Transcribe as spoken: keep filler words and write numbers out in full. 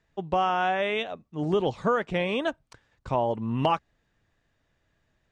by a little hurricane called Mach.